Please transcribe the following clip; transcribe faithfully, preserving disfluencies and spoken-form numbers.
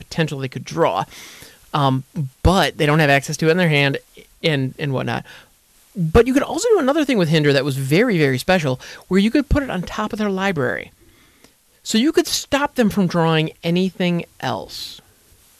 potential they could draw. Um, but they don't have access to it in their hand and, and whatnot. But you could also do another thing with Hinder that was very, very special, where you could put it on top of their library. So you could stop them from drawing anything else.